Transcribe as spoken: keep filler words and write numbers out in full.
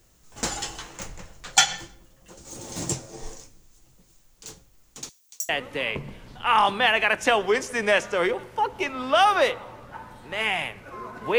That day. Oh man, I gotta tell Winston that story. He'll fucking love it. Man.